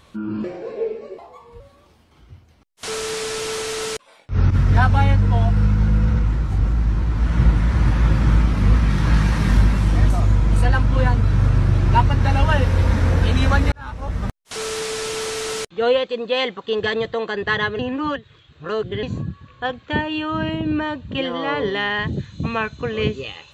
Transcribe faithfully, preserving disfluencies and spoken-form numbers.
Nabayad po. Eto, isa lang po yan. Dapat dalawa eh. Iniwan niya na ako. Joy at Angel, pakinggan nyo tong kanta namin. Inul, progress. Pag tayo'y magkilala, Markulis. Oh, yeah.